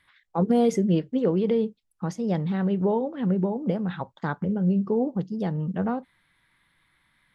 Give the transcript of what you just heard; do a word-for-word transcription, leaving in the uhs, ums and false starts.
Họ mê sự nghiệp, ví dụ như đi, họ sẽ dành hai mươi bốn, hai mươi bốn để mà học tập, để mà nghiên cứu, họ chỉ dành đó đó